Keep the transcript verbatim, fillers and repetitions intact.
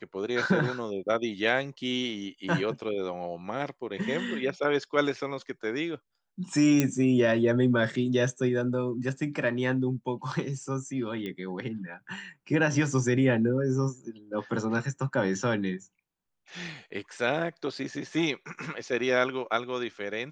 que podría ser uno de Daddy Yankee y, y otro de Don Omar, por ejemplo. Ya sabes cuáles son los que te digo. Sí, sí, ya, ya me imagino, ya estoy dando, ya estoy craneando un poco eso, sí, oye, qué buena. Qué gracioso sería, ¿no? Esos, los personajes, estos cabezones. Exacto, sí, sí, sí. Sería algo, algo diferente.